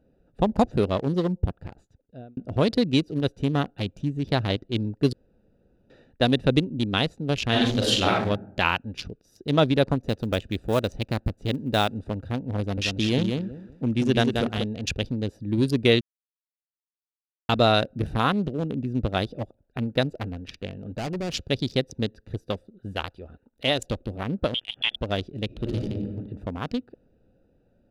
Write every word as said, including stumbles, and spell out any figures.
vom Kopfhörer, unserem Podcast. Ähm, heute geht es um das Thema I T-Sicherheit im Gesundheitswesen. Damit verbinden die meisten wahrscheinlich das Schlagwort Datenschutz. Immer wieder kommt es ja zum Beispiel vor, dass Hacker Patientendaten von Krankenhäusern stehlen, um diese dann für ein entsprechendes Lösegeld. Aber Gefahren drohen in diesem Bereich auch an ganz anderen Stellen. Und darüber spreche ich jetzt mit Christoph Saatjohann. Er ist Doktorand bei uns im Bereich Elektrotechnik und Informatik.